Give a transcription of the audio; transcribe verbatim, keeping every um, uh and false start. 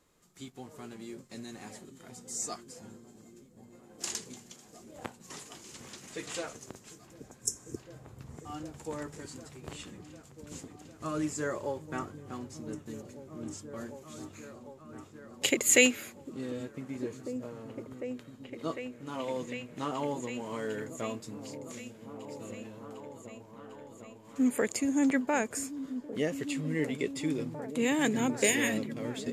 people in front of you and then ask for the price. It sucks. Check this out. Encore presentation. Oh, these are all bouncing the thing. These sparks. Kid safe. Yeah, I think these are. Uh, Kid safe. Kid no, safe. Not all of them. Not all of them are fountains. So, yeah. For two hundred bucks. Yeah, for two hundred you get two of them. Yeah, not bad. Uh, power safe.